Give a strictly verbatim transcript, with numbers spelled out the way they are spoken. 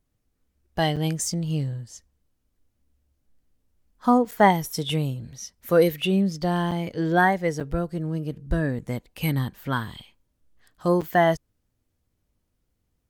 by Langston Hughes. Hold fast to dreams, for if dreams die, life is a broken winged bird that cannot fly. Hold fast